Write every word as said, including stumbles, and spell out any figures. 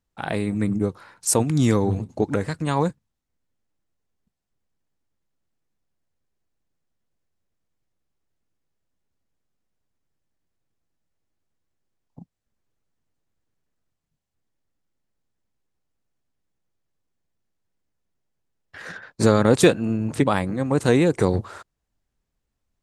Tại mình được sống nhiều cuộc đời khác nhau ấy. Giờ nói chuyện phim ảnh mới thấy kiểu